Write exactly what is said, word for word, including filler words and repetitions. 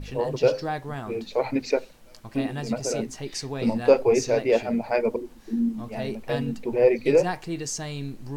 عشان انت just drag around. بصراحة نفسي Okay, and as you can see, it takes away that selection. Okay, and exactly the same